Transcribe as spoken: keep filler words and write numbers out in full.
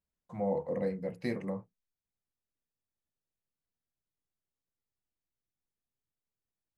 como reinvertirlo.